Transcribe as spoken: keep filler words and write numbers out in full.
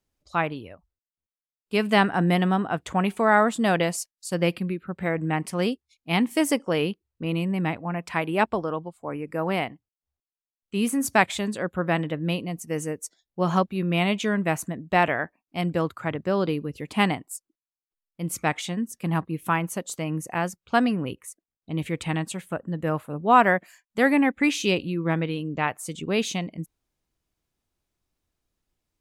apply to you. Give them a minimum of twenty-four hours notice so they can be prepared mentally and physically, meaning they might want to tidy up a little before you go in. These inspections or preventative maintenance visits will help you manage your investment better and build credibility with your tenants. Inspections can help you find such things as plumbing leaks, and if your tenants are footing the bill for the water, they're going to appreciate you remedying that situation.